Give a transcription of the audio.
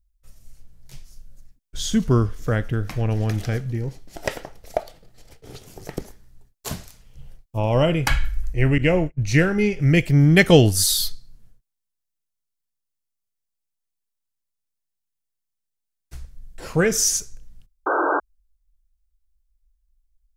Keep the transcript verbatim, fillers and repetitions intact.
super fractor one oh one type deal. Alrighty, here we go. Jeremy McNichols. Chris